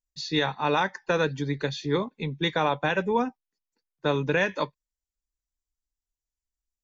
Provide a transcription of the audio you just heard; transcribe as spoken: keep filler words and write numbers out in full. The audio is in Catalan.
referència a l'acte d'adjudicació implica la pèrdua del dret o